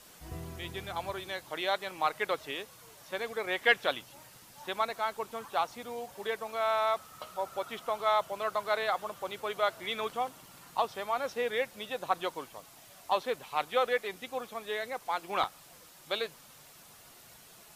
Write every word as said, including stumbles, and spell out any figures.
जेन आमर इन खड़िया जेन मार्केट अच्छे सेने गोटे रेकेट चली से मैंने क्या कर चाषी रु कोड़े टंका पचिश टंका पंद्रह टंकार आपन पनीपरिया किणी नौछन आउ से माने से रेट निजे धार्य करुछन आउ से धार्य रेट एंती करुछन जे आज्ञा पाँच गुणा बेले